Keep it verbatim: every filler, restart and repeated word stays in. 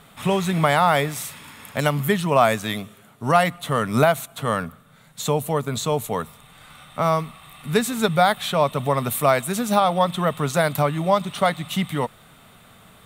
closing my eyes, and I'm visualizing right turn, left turn, so forth and so forth. Um, this is a back shot of one of the flights. This is how I want to represent how you want to try to keep your